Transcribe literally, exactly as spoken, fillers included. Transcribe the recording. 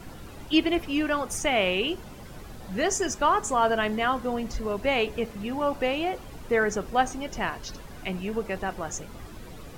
even if you don't say, this is God's law that I'm now going to obey, if you obey it, there is a blessing attached, and you will get that blessing.